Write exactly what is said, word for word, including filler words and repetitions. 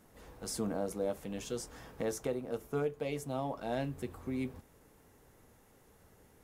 as soon as Leia finishes. He's getting a third base now, and the creep